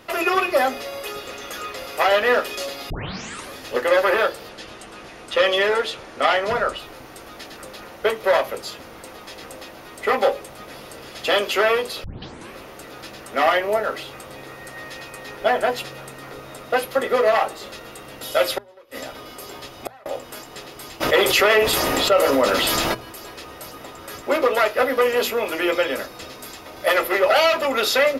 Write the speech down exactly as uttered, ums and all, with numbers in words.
Let me do it again. Pioneer. Look it over here. Ten years, nine winners. Big profits. Trimble. Ten trades, nine winners. Man, that's that's pretty good odds. That's what we're looking at. Marvel. Eight trades, seven winners. We would like everybody in this room to be a millionaire. And if we all do the same